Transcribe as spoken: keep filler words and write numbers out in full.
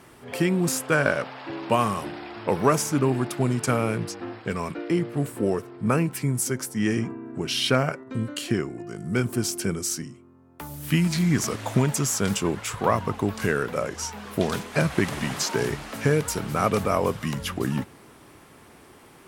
King was stabbed, bombed, arrested over twenty times, and on April fourth, nineteen sixty-eight, was shot and killed in Memphis, Tennessee. Fiji is a quintessential tropical paradise. For an epic beach day, head to Nadadala Beach where you